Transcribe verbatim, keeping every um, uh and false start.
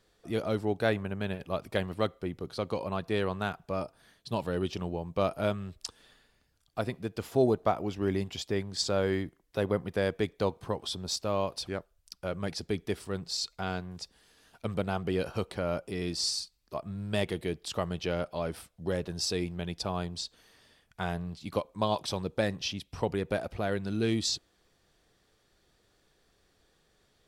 the overall game in a minute, like the game of rugby, because I've got an idea on that, but it's not a very original one. But um, I think that the forward back was really interesting. So they went with their big dog props from the start. Yep. Uh, makes a big difference. And Mbonambi at hooker is like mega good scrummager. I've read and seen many times. And you got Marks on the bench. He's probably a better player in the loose.